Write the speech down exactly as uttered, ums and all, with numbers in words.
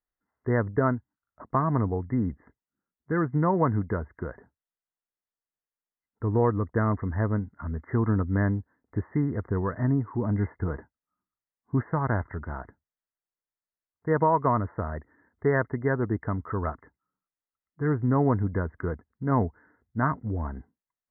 They have done abominable deeds. There is no one who does good. The Lord looked down from heaven on the children of men to see if there were any who understood, who sought after God. They have all gone aside. They have together become corrupt. There is no one who does good. No, not one.